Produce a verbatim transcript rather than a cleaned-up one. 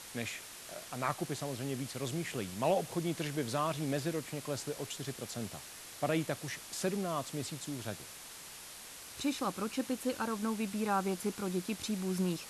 než a nákupy samozřejmě víc rozmýšlejí. Maloobchodní tržby v září meziročně klesly o čtyři procenta. Padají tak už sedmnáct měsíců v řadě. Přišla pro čepici a rovnou vybírá věci pro děti příbuzných.